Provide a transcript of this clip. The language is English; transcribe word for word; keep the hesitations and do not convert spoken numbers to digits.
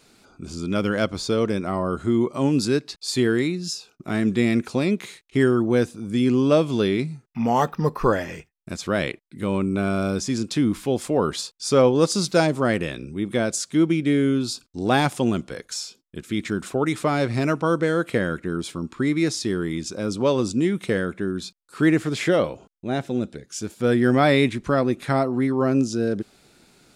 This is another episode in our Who Owns It series. I am Dan Klink, here with the lovely Mark McCrae. That's right, going uh, season two full force. So let's just dive right in. We've got Scooby-Doo's Laugh-O-Lympics. It featured forty-five Hanna-Barbera characters from previous series, as well as new characters created for the show. Laugh-O-Lympics. If uh, you're my age, you probably caught reruns uh,